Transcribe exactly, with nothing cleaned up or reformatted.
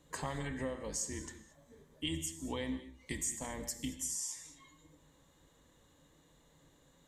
Camel driver said, "Eat when it's time to eat."